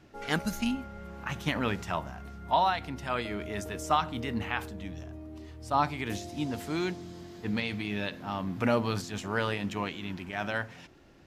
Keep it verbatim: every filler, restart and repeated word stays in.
Empathy? I can't really tell that. All I can tell you is that Saki didn't have to do that. Saki could have just eaten the food. It may be that um, bonobos just really enjoy eating together.